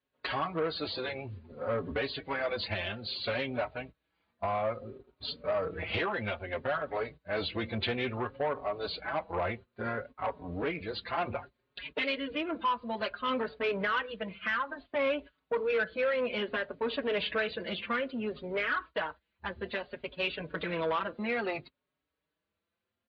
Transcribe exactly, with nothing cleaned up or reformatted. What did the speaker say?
Congress is sitting uh, basically on its hands, saying nothing, uh, uh, hearing nothing, apparently, as we continue to report on this outright uh, outrageous conduct. And it is even possible that Congress may not even have a say. What we are hearing is that the Bush administration is trying to use NAFTA as the justification for doing a lot of nearly